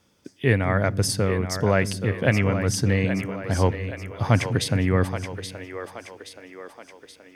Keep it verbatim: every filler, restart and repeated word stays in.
in our episodes. But like, episodes, if anyone like, listening, if anyone I hope one hundred percent of you are one hundred percent of you are one hundred percent of you are one hundred percent of you.